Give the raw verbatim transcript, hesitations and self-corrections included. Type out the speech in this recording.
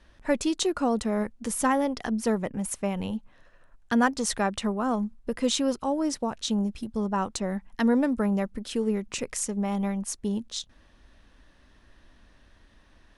Her teacher called her the silent, observant Miss Fanny, and that described her well, because she was always watching the people about her and remembering their peculiar tricks of manner and speech.